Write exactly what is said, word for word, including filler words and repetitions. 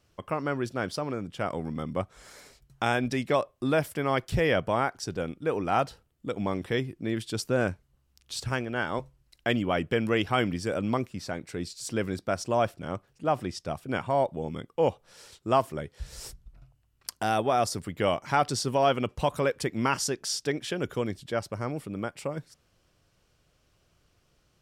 I can't remember his name. Someone in the chat will remember. And he got left in IKEA by accident. Little lad, little monkey, and he was just there, just hanging out. Anyway, been rehomed. He's at a monkey sanctuary. He's just living his best life now. Lovely stuff, isn't it? Heartwarming. Oh, lovely. Uh, what else have we got? How to survive an apocalyptic mass extinction, according to Jasper Hamill from the Metro.